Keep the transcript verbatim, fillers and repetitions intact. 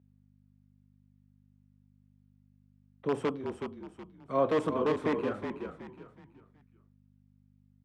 تقصد اه تقصد ايرور فيك يعني.